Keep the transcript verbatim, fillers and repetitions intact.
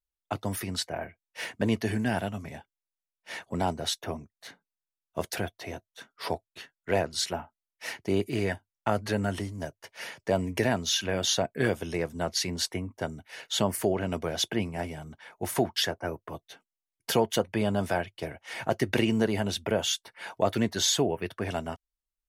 att de finns där, men inte hur nära de är. Hon andas tungt. Av trötthet, chock, rädsla. Det är adrenalinet, den gränslösa överlevnadsinstinkten som får henne att börja springa igen och fortsätta uppåt. Trots att benen värker, att det brinner i hennes bröst och att hon inte sovit på hela natten.